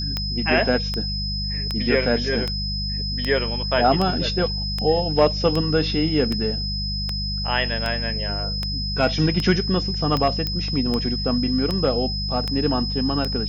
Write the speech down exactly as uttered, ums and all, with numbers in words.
Video He? tersti. Video biliyorum, tersti. Biliyorum. Biliyorum onu fark ettim. Ama işte o WhatsApp'ın da şeyi ya bir de. Aynen aynen ya. Karşımdaki çocuk nasıl? Sana bahsetmiş miydim o çocuktan bilmiyorum da o partnerim antrenman arkadaşı.